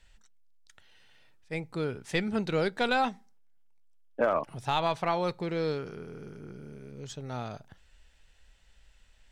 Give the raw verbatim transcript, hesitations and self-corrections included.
fengu fimm hundruð aukalega. Já. Og það var frá einhverju svona